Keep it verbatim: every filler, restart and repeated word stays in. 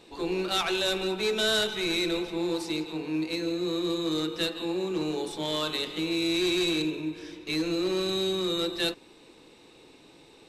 أعلم بما في نفوسكم إن تكونوا صالحين إن